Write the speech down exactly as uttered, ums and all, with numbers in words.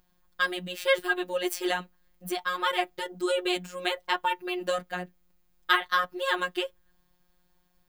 আমি বিশেষভাবে বলেছিলাম যে আমার একটা দুই বেডরুমের অ্যাপার্টমেন্ট দরকার, আর আপনি আমাকে